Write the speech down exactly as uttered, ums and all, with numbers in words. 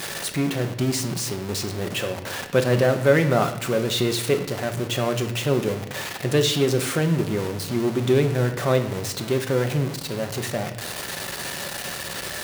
dispute her decency, Missus Mitchell, but I doubt very much whether she is fit to have the charge of children, and as she is a friend of yours, you will be doing her a kindness to give her a hint to that effect.